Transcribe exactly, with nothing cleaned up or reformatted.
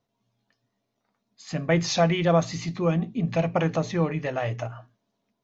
Zenbait sari irabazi zituen interpretazio hori dela eta.